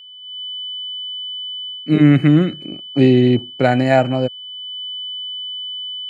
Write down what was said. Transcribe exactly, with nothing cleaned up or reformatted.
Ujú, y planear, ¿no? De